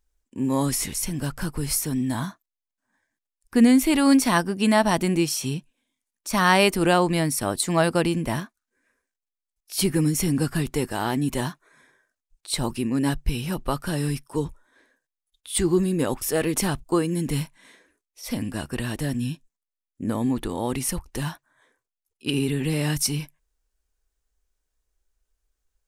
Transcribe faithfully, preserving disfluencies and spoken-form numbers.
무엇을 생각하고 있었나? 그는 새로운 자극이나 받은 듯이 자아에 돌아오면서 중얼거린다. 지금은 생각할 때가 아니다. 저기 문 앞에 협박하여 있고 죽음이 멱살을 잡고 있는데 생각을 하다니 너무도 어리석다. 일을 해야지.